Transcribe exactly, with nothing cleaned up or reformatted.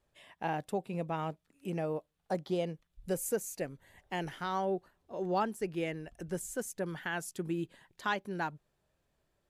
uh, talking about, you know, again, the system and how, once again, the system has to be tightened up.